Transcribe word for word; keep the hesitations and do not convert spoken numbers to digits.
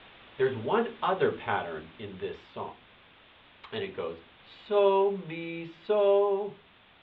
There's one other pattern in this song, and it goes so, mi, so,